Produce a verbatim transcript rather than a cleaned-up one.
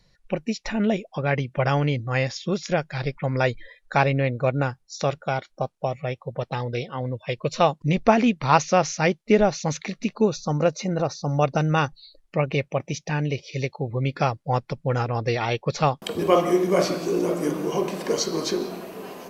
प्रतिष्ठानलाई अगाडि बढाउने नयाँ सोच र कार्यक्रमलाई कार्यान्वयन गर्न सरकार तत्पर रहेको बताउँदै आउनु भएको छ। नेपाली भाषा साहित्य र संस्कृतिको संरक्षण र सम्वर्धनमा प्रज्ञा प्रतिष्ठानले खेलेको भूमिका महत्त्वपूर्ण रहँदै आएको छ। नेपालको आदिवासी जनजातिहरूको हक हितका संरक्षण